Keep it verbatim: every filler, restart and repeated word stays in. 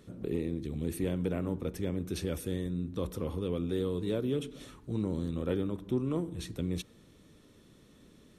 Eh, como decía, en verano prácticamente se hacen dos trabajos de baldeo diarios, uno en horario nocturno, y así también